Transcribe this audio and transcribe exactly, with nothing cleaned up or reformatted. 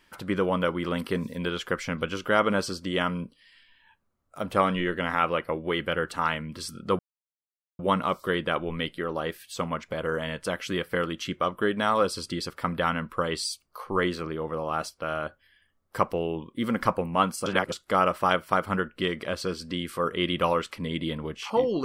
to be the one that we link in, in the description, but just grab an S S D. I'm, I'm telling you, you're going to have like a way better time. This is the one upgrade that will make your life so much better, and it's actually a fairly cheap upgrade now. S S Ds have come down in price crazily over the last uh, couple, even a couple months. I just got a five five hundred gig S S D for eighty dollars Canadian, which holy